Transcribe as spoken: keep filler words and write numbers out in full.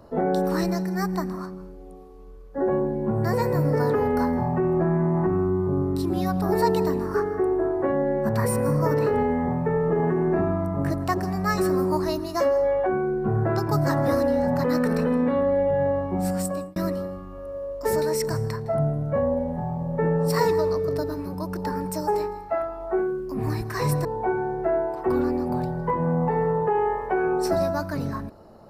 聞こえなくなったのはなぜなのだろうか。君を遠ざけたのは私の方で、屈託のないその微笑みがどこか妙に儚くて、そして妙に恐ろしかった。最後の言葉もごく単調で、思い返した心残り、そればかりが